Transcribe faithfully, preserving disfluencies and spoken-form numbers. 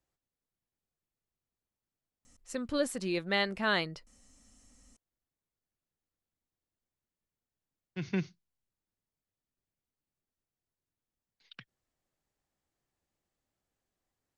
Simplicity of mankind.